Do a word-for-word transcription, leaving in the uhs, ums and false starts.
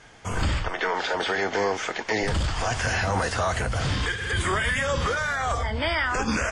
Let me do it one more time. It's Radio Boom, fucking idiot. What the hell am I talking about? It's Radio Boom! And now... And now.